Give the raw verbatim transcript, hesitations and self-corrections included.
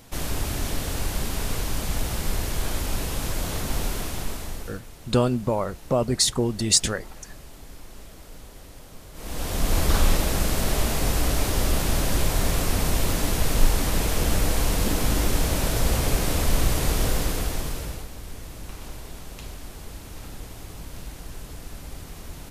Dunbar Public School District.